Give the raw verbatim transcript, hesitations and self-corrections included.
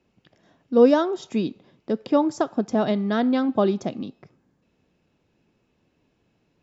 Loyang Street The Keong Saik Hotel and Nanyang Polytechnic